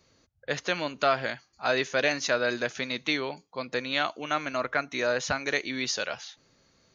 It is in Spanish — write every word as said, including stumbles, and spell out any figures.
Este montaje, a diferencia del definitivo, contenía una menor cantidad de sangre y vísceras.